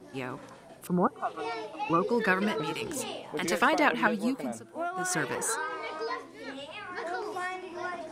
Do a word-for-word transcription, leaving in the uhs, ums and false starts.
For more coverage of local government meetings and to find out how you can support the service,